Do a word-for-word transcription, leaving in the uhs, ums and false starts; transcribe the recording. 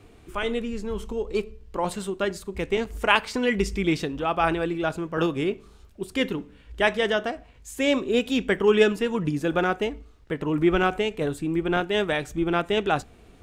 finally इसने उसको, एक प्रोसेस होता है जिसको कहते हैं फ्रैक्शनल डिस्टिलेशन, जो आप आने वाली क्लास में पढ़ोगे, उसके थ्रू क्या किया जाता है, सेम एक ही पेट्रोलियम से वो डीजल बनाते हैं, पेट्रोल भी बनाते हैं, केरोसिन भी बनाते हैं, वैक्स भी बनाते हैं, प्लास्टिक